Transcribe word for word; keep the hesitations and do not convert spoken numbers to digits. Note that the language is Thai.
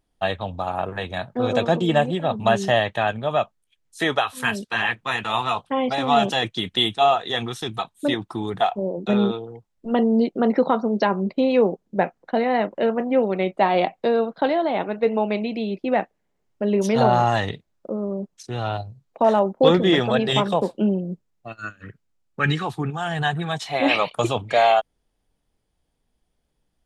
ไลฟ์ของบาสอะไรเงี้ยเอเอออแต่ก็ดีนะที่แบบมาเออดีแชร์กันก็แบบฟีลแบบแฟลชแบ็ใช่กไปเนาะแบบใช่ไม่ใช่ว่าจะกี่ปีก็ยังรู้สึกแบบมันฟีลกูดอะโอ้เออมันมันมันคือความทรงจำที่อยู่แบบเขาเรียกอะไรเออมันอยู่ในใจอ่ะเออเขาเรียกอะไรอ่ะมันเป็นโมเมนต์ดีๆที่แบบมันลืมไม่ใช่ลงอ่ะเออใช่พอเราพูโอ้ยบีมดถึงมันก็มีความวันนี้ขอบสุขอืม ใช่วันนี้ขอบคุณมากเลยนะที่มาแชร์แบบประสบการณ์